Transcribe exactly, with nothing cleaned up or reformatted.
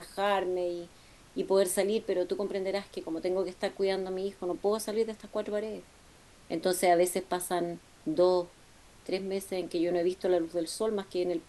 relajarme y, y poder salir, pero tú comprenderás que como tengo que estar cuidando a mi hijo, no puedo salir de estas cuatro paredes. Entonces a veces pasan dos, tres meses en que yo no he visto la luz del sol más que en el